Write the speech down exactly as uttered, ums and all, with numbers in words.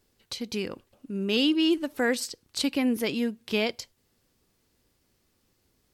to do. Maybe the first chickens that you get